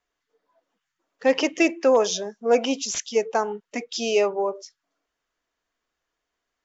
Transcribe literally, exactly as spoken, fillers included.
Как и ты тоже, логические там такие вот.